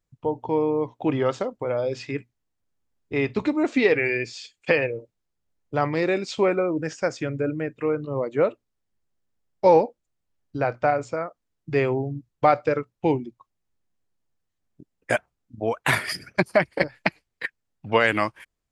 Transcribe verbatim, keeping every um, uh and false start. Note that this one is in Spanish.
un poco curiosa, para decir. Eh, ¿tú qué prefieres, Pedro? ¿Lamer el suelo de una estación del metro de Nueva York o la taza de un váter público? Ya, bu- Bueno.